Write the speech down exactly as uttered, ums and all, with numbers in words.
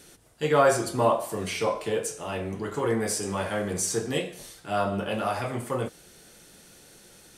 Hey guys, it's Mark from ShotKit. I'm recording this in my home in Sydney, um, and I have in front of